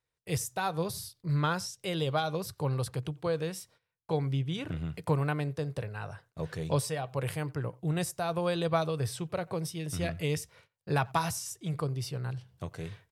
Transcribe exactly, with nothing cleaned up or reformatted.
estados más elevados con los que tú puedes convivir uh-huh. con una mente entrenada. Okay. O sea, por ejemplo, un estado elevado de supraconciencia uh-huh. es la paz incondicional. Okay.